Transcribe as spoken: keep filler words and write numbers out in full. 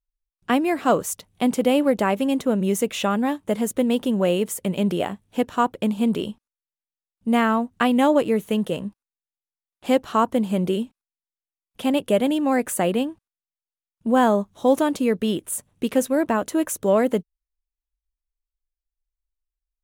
I'm your host, and today we're diving into a music genre that has been making waves in India, hip-hop in Hindi. Now, I know what you're thinking. Hip-hop in Hindi? Can it get any more exciting? Well, hold on to your beats, because we're about to explore the